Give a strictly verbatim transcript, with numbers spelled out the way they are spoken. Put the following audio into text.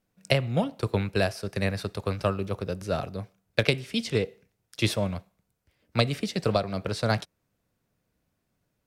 È molto complesso tenere sotto controllo il gioco d'azzardo, perché è difficile ci sono, ma è difficile trovare una persona che